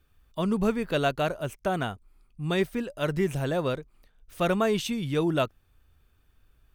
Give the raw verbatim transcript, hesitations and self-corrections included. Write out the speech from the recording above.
अनुभवी कलाकार असताना मैफिल अर्धी झाल्यावर फर्माईशी येऊ लाग.